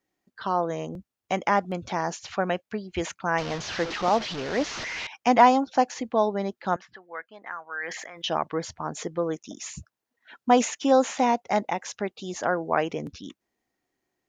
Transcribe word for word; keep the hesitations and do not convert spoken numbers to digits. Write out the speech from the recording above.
calling, and admin tasks for my previous clients for twelve years, and I am flexible when it comes to working hours and job responsibilities. My skill set and expertise are wide and deep.